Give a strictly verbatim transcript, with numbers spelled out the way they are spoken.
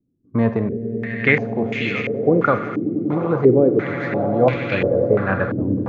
Mietin keskustelua, kuinka, millaisia vaikutuksia on johtajilla siinä, että onko